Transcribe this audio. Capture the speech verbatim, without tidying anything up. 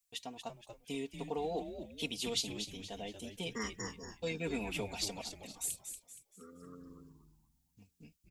したのかっていうところを日々上司に見ていただいていて、そういう部分を評価してもらっています。